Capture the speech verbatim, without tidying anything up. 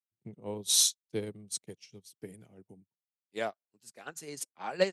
aus dem Sketchups Bane-Album. Ja, und das Ganze ist alles